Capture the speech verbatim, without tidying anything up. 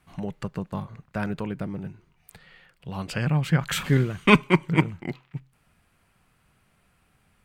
mutta tota, tämä nyt oli tämmöinen lanseerausjakso. Kyllä, kyllä.